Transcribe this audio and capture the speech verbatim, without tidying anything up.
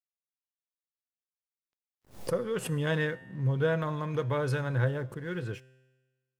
Tabii dostum, yani modern anlamda bazen hani hayal kuruyoruz ya.